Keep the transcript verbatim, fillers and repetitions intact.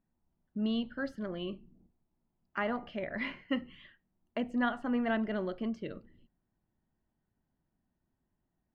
Me personally, I don't care. It's not something that I'm going to look into.